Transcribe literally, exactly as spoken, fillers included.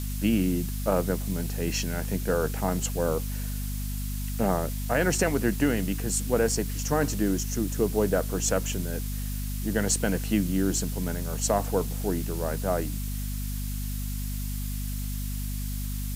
speed of implementation. And I think there are times where uh, I understand what they're doing, because what S A P is trying to do is to, to avoid that perception that you're going to spend a few years implementing our software before you derive value.